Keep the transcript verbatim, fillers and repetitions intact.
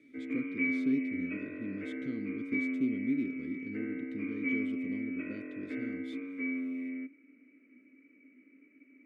instructed to say to him that he must come with his team immediately in order to convey Joseph and Oliver back to his house.